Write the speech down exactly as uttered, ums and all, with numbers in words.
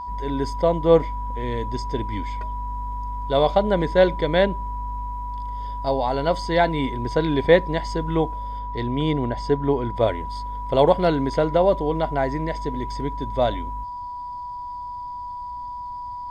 الستاندر ديستريبيوشن. لو اخدنا مثال كمان او على نفس يعني المثال اللي فات نحسب له المين ونحسب له الفاريانس. فلو رحنا للمثال دوت وقلنا احنا عايزين نحسب الاكسبكتد فاليو